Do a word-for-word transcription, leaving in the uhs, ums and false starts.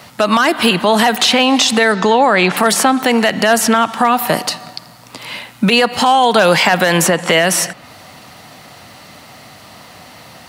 But my people have changed their glory for something that does not profit. Be appalled, O heavens, at this,